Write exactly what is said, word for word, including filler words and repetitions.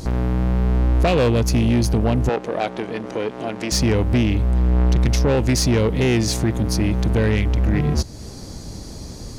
Fellow lets you use the one volt per octave input on V C O B to control V C O A's frequency to varying degrees.